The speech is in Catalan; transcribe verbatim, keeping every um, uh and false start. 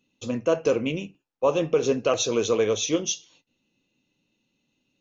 l'esmentat termini poden presentar-se les al·legacions